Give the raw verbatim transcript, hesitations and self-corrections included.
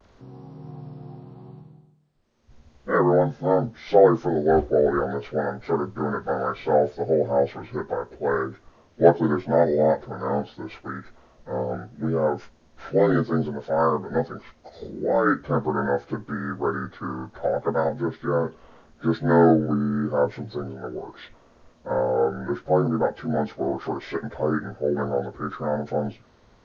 Hey everyone, I'm sorry for the low quality on this one. I'm sort of doing it by myself. The whole house was hit by plague. Luckily there's not a lot to announce this week. Um, we have plenty of things in the fire, but nothing's quite tempered enough to be ready to talk about just yet. Just know we have some things in the works. Um, there's probably going to be about two months where we're sort of sitting tight and holding on the Patreon funds.